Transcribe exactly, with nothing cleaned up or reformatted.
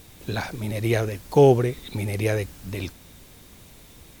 la minería de cobre, minería de, del